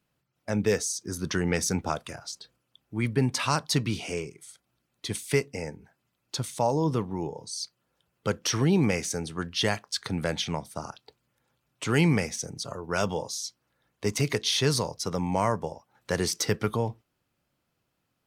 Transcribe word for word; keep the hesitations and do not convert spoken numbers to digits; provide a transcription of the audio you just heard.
And this is the Dream Mason Podcast. We've been taught to behave, to fit in, to follow the rules. But Dream Masons reject conventional thought. Dream Masons are rebels. They take a chisel to the marble that is typical